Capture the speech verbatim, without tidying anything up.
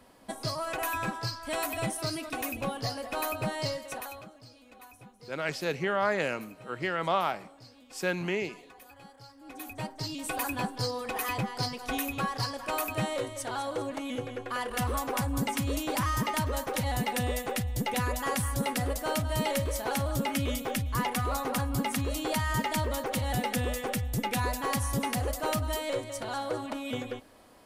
Then I said, here I am, or here am I, send me.